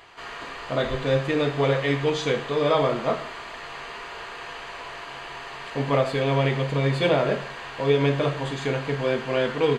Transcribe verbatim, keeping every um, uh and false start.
para que ustedes entiendan cuál es el concepto de la banda. Comparación a abanicos tradicionales, obviamente las posiciones que pueden poner el producto.